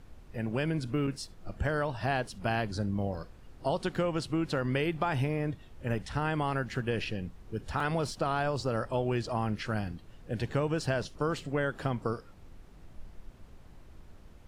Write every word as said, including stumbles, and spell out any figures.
and women's boots, apparel, hats, bags, and more. Alta-Covas boots are made by hand in a time-honored tradition with timeless styles that are always on trend. And Tecovas has first wear comfort